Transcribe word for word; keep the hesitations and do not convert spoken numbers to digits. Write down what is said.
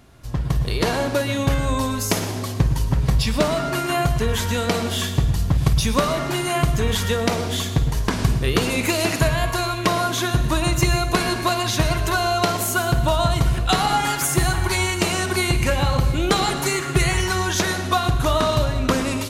Я боюсь, чего от меня ты ждешь, чего от меня ты ждешь. И когда-то, может быть, я бы пожертвовал собой. О, я всем пренебрегал, но теперь нужен покой. Мы